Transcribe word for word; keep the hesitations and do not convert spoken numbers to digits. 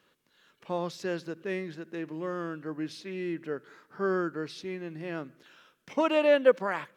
Paul says the things that they've learned or received or heard or seen in him, put it into practice.